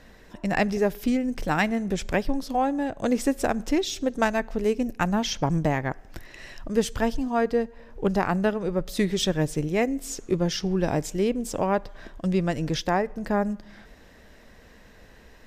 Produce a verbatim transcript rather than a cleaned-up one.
in einem dieser vielen kleinen Besprechungsräume und ich sitze am Tisch mit meiner Kollegin Anna Schwamberger. Und wir sprechen heute unter anderem über psychische Resilienz, über Schule als Lebensort und wie man ihn gestalten kann.